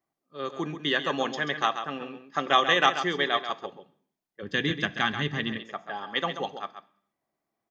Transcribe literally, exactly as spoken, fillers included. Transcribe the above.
เอ่อคุณปิยกมลใช่ไหมครับทางทางเราได้รับชื่อไว้แล้วครับผมเดี๋ยวจะรีบจัดการให้ภายในหนึ่งสัปดาห์ไม่ต้องห่วงครับ